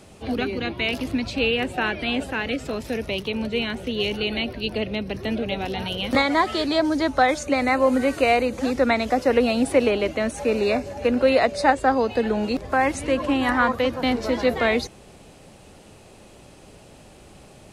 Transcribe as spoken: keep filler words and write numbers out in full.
पूरा पूरा पैक, इसमें छः या सात हैं, ये सारे सौ सौ रुपए के। मुझे यहाँ से ये लेना है क्योंकि घर में बर्तन धोने वाला नहीं है। नैना के लिए मुझे पर्स लेना है, वो मुझे कह रही थी, तो मैंने कहा चलो यहीं से ले लेते हैं उसके लिए, लेकिन कोई अच्छा सा हो तो लूंगी। पर्स देखें यहाँ पे, इतने अच्छे अच्छे पर्स।